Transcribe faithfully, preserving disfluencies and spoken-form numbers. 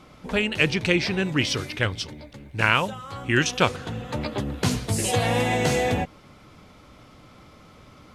Champaign Education and Research Council. Now, here's Tucker.